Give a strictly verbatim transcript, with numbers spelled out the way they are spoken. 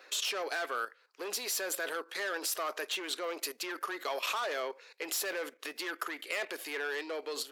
show ever, Lindsay says that her parents thought that she was going to Deer Creek, Ohio, instead of the Deer Creek Amphitheater in Noblesville.